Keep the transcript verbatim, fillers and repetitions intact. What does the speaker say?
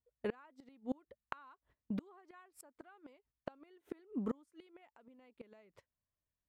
राज reboot आ दू हजार सत्रह में तमिल फिल्म ब्रूस ली में अभिनय केलथि।